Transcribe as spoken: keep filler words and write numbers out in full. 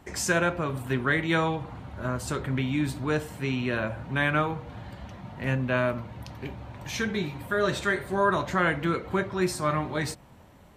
setup of the radio uh, so it can be used with the uh, Nano, and um, it should be fairly straightforward. I'll try to do it quickly so I don't waste